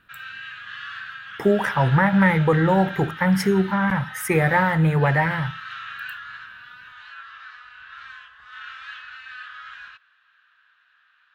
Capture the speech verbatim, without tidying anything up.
ภูเขามากมายบนโลกถูกตั้งชื่อว่าเซียร่าเนวาดา